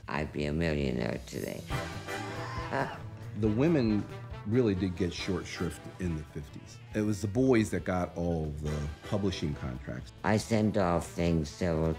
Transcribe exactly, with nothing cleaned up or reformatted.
I'd be a millionaire today. Uh. The women really did get short shrift in the fifties. It was the boys that got all the publishing contracts. I sent off things several